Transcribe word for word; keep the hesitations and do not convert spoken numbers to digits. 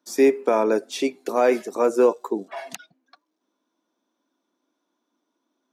C'est par la Chick Dry Razor Co.